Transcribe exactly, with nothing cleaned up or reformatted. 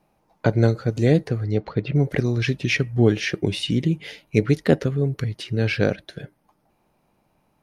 Однако для этого необходимо приложить еще больше усилий и быть готовым пойти на жертвы.